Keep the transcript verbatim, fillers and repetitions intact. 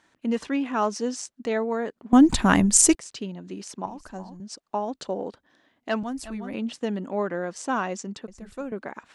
In the three houses, there were at one time sixteen of these small cousins, all told, and once we ranged them in order of size and took their photograph.